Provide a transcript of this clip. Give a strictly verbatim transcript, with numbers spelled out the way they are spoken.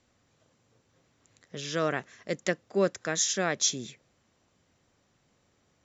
жора это кот кошачий